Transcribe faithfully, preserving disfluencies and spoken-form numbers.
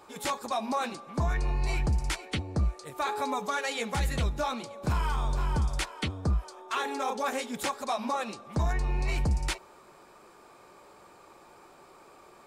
You talk about money, money. If I come around, I ain't rising no dummy. Pow. I do not want to hear you talk about money, money.